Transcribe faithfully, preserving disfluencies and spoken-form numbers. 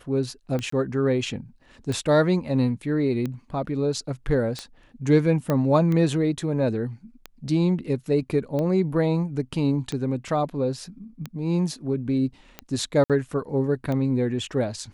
was of short duration. The starving and infuriated populace of Paris, driven from one misery to another, deemed if they could only bring the king to the metropolis, means would be discovered for overcoming their distress.